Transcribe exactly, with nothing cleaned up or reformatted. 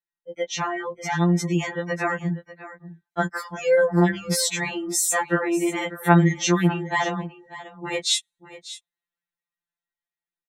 The child down to the end of the garden. A clear running stream separated it from an adjoining meadow, which, which,